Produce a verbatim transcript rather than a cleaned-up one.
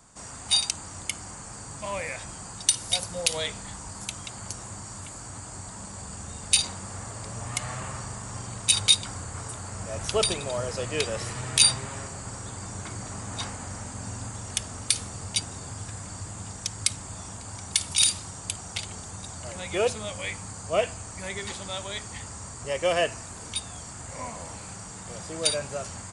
Oh yeah, that's more weight. Yeah, it's slipping more as I do this. Can I give you some of that weight? What? Can I give you some of that weight? Yeah, go ahead. Oh. We'll see where it ends up.